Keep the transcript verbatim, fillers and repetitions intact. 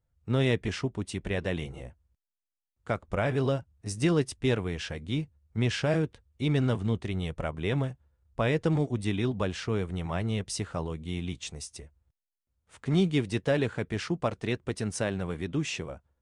но и опишу пути преодоления. Как правило, сделать первые шаги мешают именно внутренние проблемы, поэтому уделил большое внимание психологии личности. В книге в деталях опишу портрет потенциального ведущего,